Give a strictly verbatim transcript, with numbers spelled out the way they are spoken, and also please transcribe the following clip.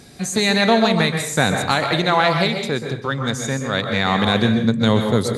See, and it only makes sense. I, you know, I hate to, to bring this in right now. I mean, I didn't know if it was